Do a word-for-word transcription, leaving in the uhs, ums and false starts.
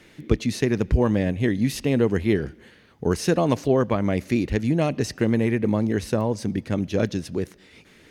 But you say to the poor man, here, you stand over here, or sit on the floor by my feet. Have you not discriminated among yourselves and become judges with